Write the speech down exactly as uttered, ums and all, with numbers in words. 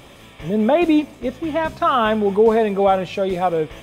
And then maybe, if we have time, we'll go ahead and go out and show you how to